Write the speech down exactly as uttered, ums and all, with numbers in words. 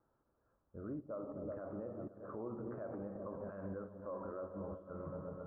The resulting cabinet is called the Cabinet of Anders Fogh Rasmussen.